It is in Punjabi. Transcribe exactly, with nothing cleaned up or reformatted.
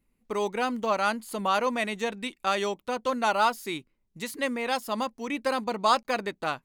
ਪ੍ਰੋਗਰਾਮ ਦੌਰਾਨ ਸਮਾਰੋਹ ਮੈਨੇਜਰ ਦੀ ਅਯੋਗਤਾ ਤੋਂ ਨਾਰਾਜ਼ ਸੀ ਜਿਸ ਨੇ ਮੇਰਾ ਸਮਾਂ ਪੂਰੀ ਤਰ੍ਹਾਂ ਬਰਬਾਦ ਕਰ ਦਿੱਤਾ।